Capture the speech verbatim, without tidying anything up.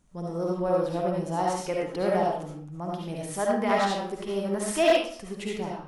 When the little boy was rubbing his eyes to get the dirt out of them, the monkey made a sudden dash out of the cave and escaped to the treetop.